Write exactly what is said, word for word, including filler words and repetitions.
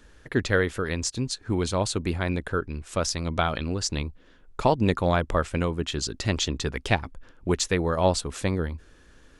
Secretary, for instance, who was also behind the curtain, fussing about and listening, called Nikolai Parfenovich's attention to the cap, which they were also fingering.